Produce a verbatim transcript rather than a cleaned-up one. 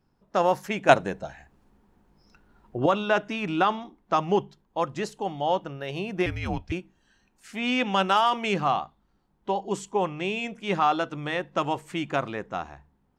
तवफ़ी कर देता है। वल्लती लम तमुत, और जिसको मौत नहीं देनी होती, फी मनामिहा, तो उसको नींद की हालत में तवफ़ी कर लेता है।